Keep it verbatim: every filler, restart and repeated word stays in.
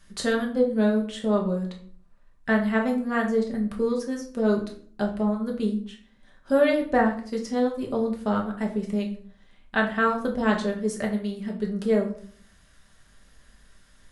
turned and rowed shoreward, and having landed and pulled his boat upon the beach, hurried back to tell the old farmer everything, and how the badger, his enemy, had been killed.